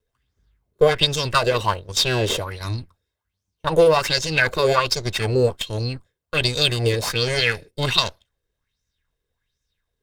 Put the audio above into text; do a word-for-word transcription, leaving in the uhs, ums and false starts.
各位听众，大家好，我是小杨。杨国华财经来靠腰这个节目从二零二零年十二月一号